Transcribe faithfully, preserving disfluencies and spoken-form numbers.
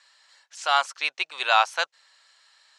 सांस्कृतिक विरासत